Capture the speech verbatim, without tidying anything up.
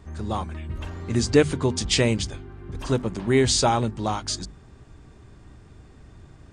kilometer. It is difficult to change them. The clip of the rear silent blocks is